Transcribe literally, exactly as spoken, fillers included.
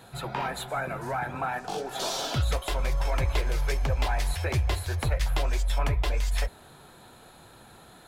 It's a wine spine, a rhyme mind alter. Subsonic chronic, elevate the mind state. It's a tech phonic tonic, make tech.